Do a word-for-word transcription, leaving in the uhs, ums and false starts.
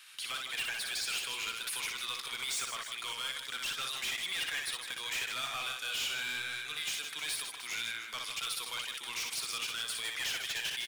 Oczekiwani mieszkańców jest też to, że wytworzymy dodatkowe miejsca parkingowe, które przydadzą się i mieszkańcom tego osiedla, ale też no, licznym turystów, którzy bardzo często właśnie tu w Olszówce zaczynają swoje pierwsze wycieczki